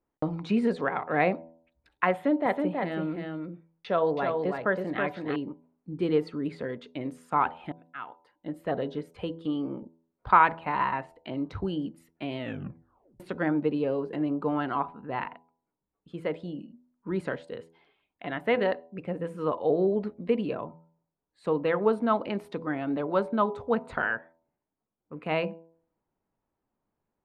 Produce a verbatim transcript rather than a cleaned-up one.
Jesus route, right? I sent that, sent to, that him, to him, show like show this like person this actually person did its research and sought him out instead of just taking podcasts and tweets and Instagram videos and then going off of that. He said he researched this. And I say that because this is an old video. So there was no Instagram. There was no Twitter. Okay?